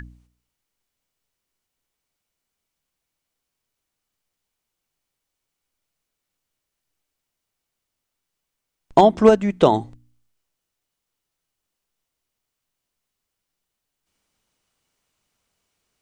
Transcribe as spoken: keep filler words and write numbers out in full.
Emploi du temps.